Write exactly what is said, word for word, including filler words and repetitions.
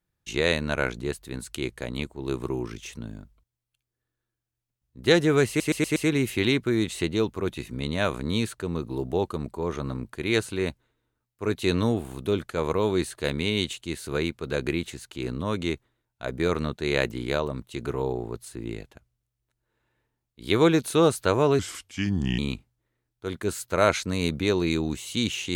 езжая на рождественские каникулы в Ружичную. Дядя Василий Филиппович сидел против меня в низком и глубоком кожаном кресле, протянув вдоль ковровой скамеечки свои подагрические ноги, обернутые одеялом тигрового цвета. Его лицо оставалось в тени, только страшные белые усищи